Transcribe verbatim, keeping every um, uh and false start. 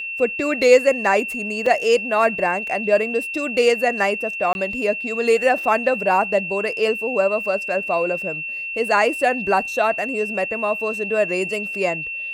For two days and nights he neither ate nor drank, and during those two days and nights of torment he accumulated a fund of wrath that boded ill for whoever first fell foul of him. His eyes turned bloodshot, and he was metamorphosed into a raging fiend.